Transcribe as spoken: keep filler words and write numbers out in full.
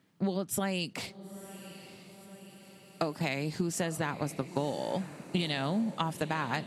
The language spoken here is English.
Well, it's like, okay, who says that was the goal, you know, off the bat?